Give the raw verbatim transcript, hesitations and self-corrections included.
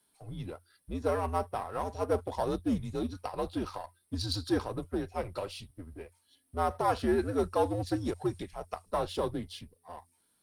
同意的。你只要让他打，然后他在不好的队里头一直打到最好，一直是最好的队，他很高兴，对不对？那大学那个高中生也会给他打到校队去的啊。